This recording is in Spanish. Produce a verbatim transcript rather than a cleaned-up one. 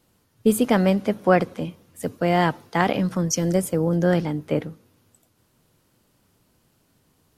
Físicamente fuerte, se puede adaptar en función del segundo delantero.